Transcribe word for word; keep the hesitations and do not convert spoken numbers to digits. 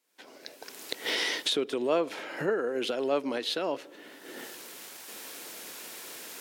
So to love her as I love myself